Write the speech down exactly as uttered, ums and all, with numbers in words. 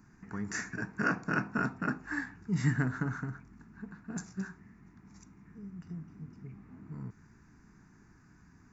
point. Yeah.